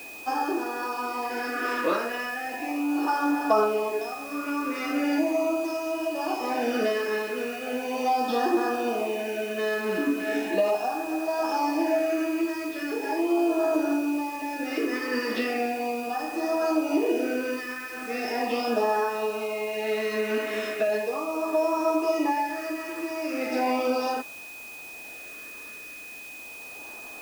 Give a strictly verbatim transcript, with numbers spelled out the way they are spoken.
ولكن حق القول منهم لأملأن جهنم لأملأن جهنم من الجنة والناس أجمعين فذوقوا بما نسيتم